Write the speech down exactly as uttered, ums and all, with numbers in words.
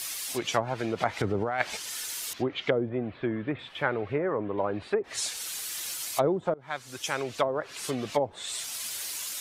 which I have in the back of the rack, which goes into this channel here on the Line six. I also have the channel direct from the Boss